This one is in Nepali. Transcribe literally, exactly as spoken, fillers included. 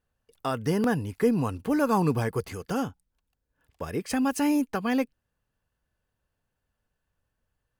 अध्ययनमा निकै मन पो लगाउनु भएको थियो त। परीक्षामा चाहिँ तपाईँले